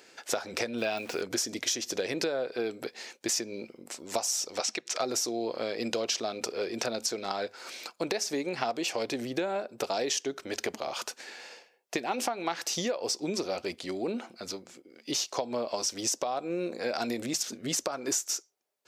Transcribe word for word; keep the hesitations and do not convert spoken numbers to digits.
Sachen kennenlernt, ein bisschen die Geschichte dahinter, ein bisschen was, was gibt's alles so in Deutschland, international. Und deswegen habe ich heute wieder drei Stück mitgebracht. Den Anfang macht hier aus unserer Region, also ich komme aus Wiesbaden, an den Wies, Wiesbaden ist